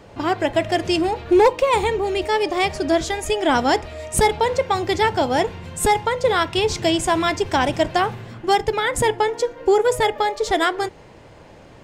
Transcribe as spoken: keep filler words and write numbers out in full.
आभार प्रकट करती हूँ। मुख्य अहम भूमिका विधायक सुदर्शन सिंह रावत, सरपंच पंकजा कंवर, सरपंच राकेश, कई सामाजिक कार्यकर्ता, वर्तमान सरपंच, पूर्व सरपंच, शराबबंदी